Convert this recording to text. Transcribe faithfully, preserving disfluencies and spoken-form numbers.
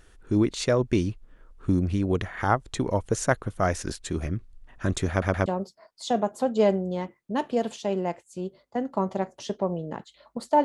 who it shall be, whom he would have to offer sacrifices to him, and to have, have, have. Trzeba codziennie na pierwszej lekcji ten kontrakt przypominać. Ustalić